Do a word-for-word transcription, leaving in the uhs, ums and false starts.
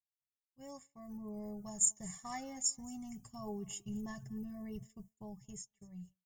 Wilford Moore was the highest winning coach in McMurray football history.